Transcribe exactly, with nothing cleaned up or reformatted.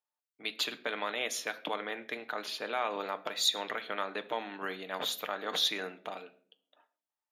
Mitchell permanece actualmente encarcelado en la prisión regional de Bunbury en Australia Occidental.